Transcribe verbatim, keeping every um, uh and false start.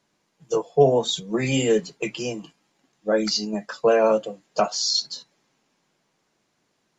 The horse reared again, raising a cloud of dust.